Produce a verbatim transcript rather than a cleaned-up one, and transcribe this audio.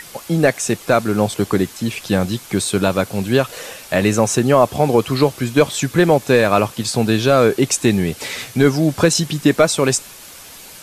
Inacceptable, lance le collectif qui indique que cela va conduire les enseignants à prendre toujours plus d'heures supplémentaires alors qu'ils sont déjà exténués. Ne vous précipitez pas sur les